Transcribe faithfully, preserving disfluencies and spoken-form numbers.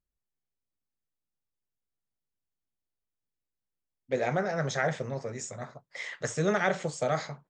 بالامانه انا مش عارف النقطه دي الصراحه، بس اللي انا عارفه الصراحه